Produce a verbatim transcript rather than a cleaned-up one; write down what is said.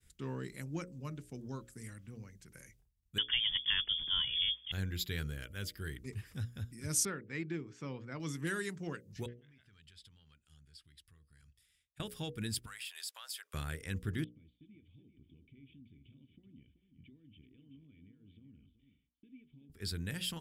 story and what wonderful work they are doing today. I understand that. That's great. Yes, sir. They do. So that was very important. Well, we'll meet them in just a moment on this week's program. Health, Hope, and Inspiration is sponsored by and produced by City of Hope with locations in California, Georgia, Illinois, and Arizona. City of Hope is a national